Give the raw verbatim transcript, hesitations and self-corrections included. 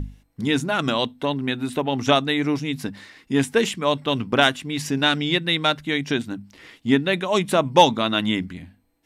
Nie znamy odtąd między sobą żadnej różnicy. Jesteśmy odtąd braćmi, synami jednej matki ojczyzny, jednego Ojca Boga na niebie.